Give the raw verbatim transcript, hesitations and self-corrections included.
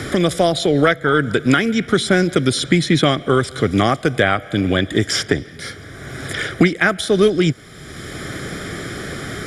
from the fossil record that ninety percent of the species on Earth could not adapt and went extinct. We absolutely